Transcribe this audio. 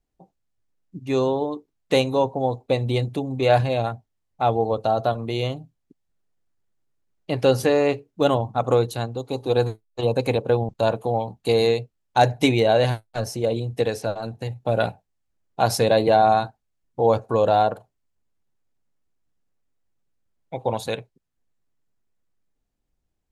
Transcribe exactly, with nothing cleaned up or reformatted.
Yo tengo como pendiente un viaje a, a Bogotá también. Entonces, bueno, aprovechando que tú eres de allá, te quería preguntar como qué actividades así hay interesantes para hacer allá o explorar o conocer.